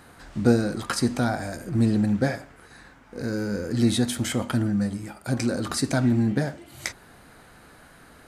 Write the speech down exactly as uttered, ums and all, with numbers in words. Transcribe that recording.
بالاقتطاع من المنبع اللي جات في مشروع قانون الماليه. هذا الاقتطاع من المنبع